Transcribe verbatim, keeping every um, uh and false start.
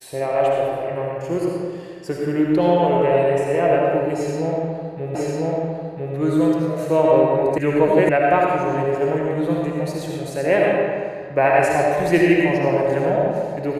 Ce salaire-là, je peux faire énormément de choses, sauf que le temps derrière les salaires va progressivement, mon, mon besoin de confort augmenter. Donc en fait, la part que j'aurais vraiment eu besoin de dépenser sur mon salaire, bah, elle sera plus élevée quand je l'aurai vraiment. Et donc